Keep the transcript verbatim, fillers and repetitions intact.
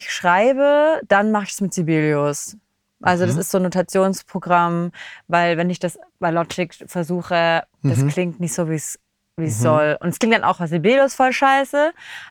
ich schreibe, dann mache ich es mit Sibelius. Also mhm. das ist so ein Notationsprogramm, weil wenn ich das bei Logic versuche, das mhm. klingt nicht so, wie es wie es mhm. soll. Und es klingt dann auch bei Sibelius voll scheiße,